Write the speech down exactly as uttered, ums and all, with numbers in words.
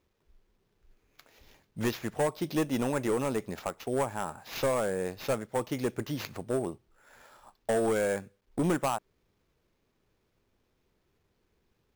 Hvis vi prøver at kigge lidt i nogle af de underliggende faktorer her, så, øh, så har vi prøvet at kigge lidt på dieselforbruget. Og øh, umiddelbart